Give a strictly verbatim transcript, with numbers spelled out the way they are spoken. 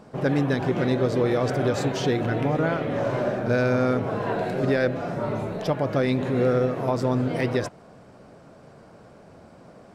De mindenképpen igazolja azt, hogy a szükség megvan rá. Ugye csapataink azon egyeztetnek,